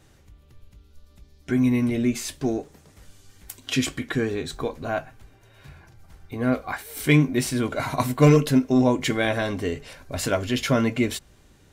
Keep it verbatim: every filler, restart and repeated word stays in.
bringing in the Elite Sport just because it's got that. You know, I think this is. I've gone up to an all ultra rare hand here. I said I was just trying to give